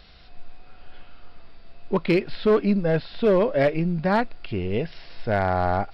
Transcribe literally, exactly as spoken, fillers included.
Okay, so in uh, so uh, in that case uh,